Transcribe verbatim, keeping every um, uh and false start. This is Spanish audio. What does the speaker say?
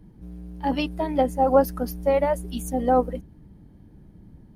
Habitan las aguas costeras y salobres.